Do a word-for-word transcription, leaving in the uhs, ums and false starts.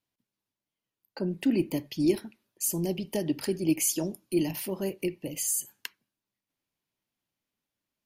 Comme tous les tapirs, son habitat de prédilection est la forêt épaisse.